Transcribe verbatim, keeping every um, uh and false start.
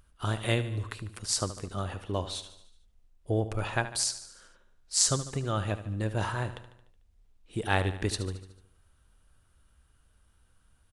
I am looking for something I have lost, or perhaps something I have never had," he added bitterly.